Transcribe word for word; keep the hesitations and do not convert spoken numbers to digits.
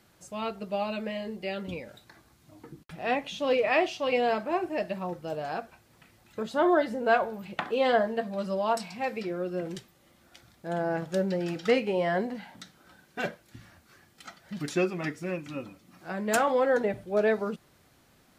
Slide the bottom end down here. Actually, Ashley and I both had to hold that up. For some reason, that end was a lot heavier than uh, than the big end. Which doesn't make sense, does it? I know. I'm wondering if whatever